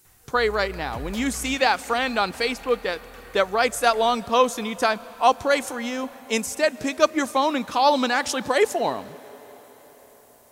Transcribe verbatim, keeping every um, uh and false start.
Pray right now. When you see that friend on Facebook that, that writes that long post and you type, I'll pray for you, instead pick up your phone and call them and actually pray for them.